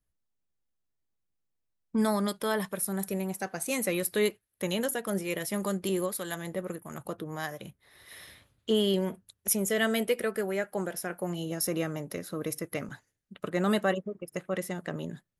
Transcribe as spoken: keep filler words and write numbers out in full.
No, no todas las personas tienen esta paciencia. Yo estoy teniendo esta consideración contigo solamente porque conozco a tu madre. Y sinceramente creo que voy a conversar con ella seriamente sobre este tema, porque no me parece que estés por ese camino.